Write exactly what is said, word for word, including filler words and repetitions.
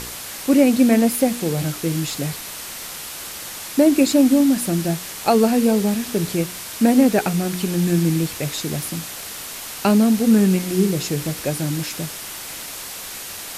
Bu rəngi mənə səhv olaraq vermişlər. Mən qəşəng olmasam da Allaha yalvarırdım ki, mənə də anam kimi möminlik bəxş eləsin. Anam bu möminliyi ilə şöhrət qazanmışdı.